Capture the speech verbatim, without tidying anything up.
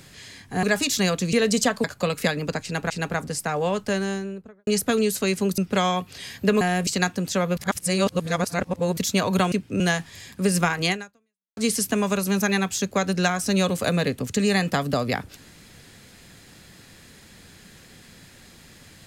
graficznej oczywiście. Wiele dzieciaków, tak kolokwialnie, bo tak się, napra- się naprawdę stało, ten program nie spełnił swojej funkcji pro demokracji. Nad tym trzeba by było faktycznie ogromne wyzwanie. Natomiast bardziej systemowe rozwiązania na przykład dla seniorów emerytów, czyli renta wdowia.